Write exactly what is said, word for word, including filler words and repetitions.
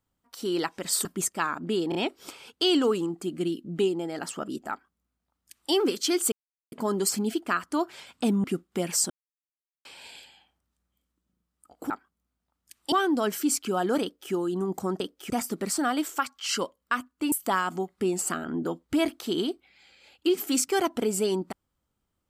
che la persona capisca bene e lo integri bene nella sua vita. Invece il secondo significato è più personale. Quando ho il fischio all'orecchio in un contesto personale faccio attenzione, stavo pensando, perché il fischio rappresenta